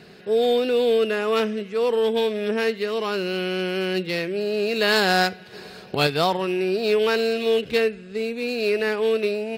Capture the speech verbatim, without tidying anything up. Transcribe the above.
يقولون واهجرهم هجرا جميلا وذرني والمكذبين أولي